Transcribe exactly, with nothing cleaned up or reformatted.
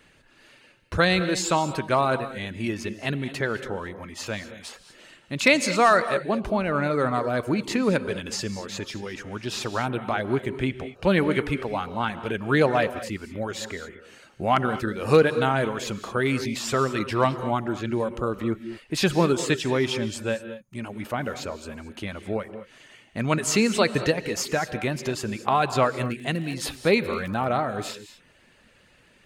Praying this psalm to God, and he is in enemy territory when he's saying this. And chances are, at one point or another in our life, we too have been in a similar situation. We're just surrounded by wicked people. Plenty of wicked people online, but in real life, it's even more scary. Wandering through the hood at night, or some crazy, surly drunk wanders into our purview. It's just one of those situations that, you know, we find ourselves in and we can't avoid. And when it seems like the deck is stacked against us and the odds are in the enemy's favor and not ours,